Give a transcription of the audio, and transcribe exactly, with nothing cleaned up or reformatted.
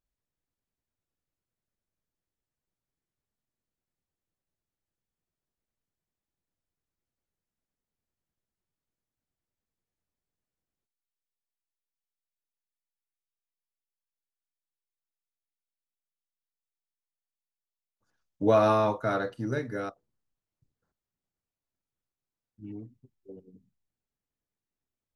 Uau, cara, que legal. Muito bom.